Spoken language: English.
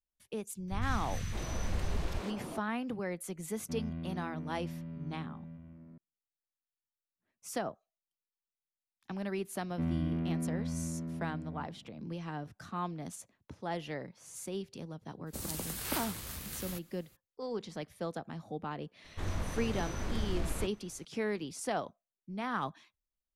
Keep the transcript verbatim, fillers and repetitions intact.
It's now. We find where it's existing in our life now. So I'm going to read some of the answers from the live stream. We have calmness, pleasure, safety. I love that word, pleasure. Oh, so many good, ooh, it just like filled up my whole body. Freedom, ease, safety, security. So now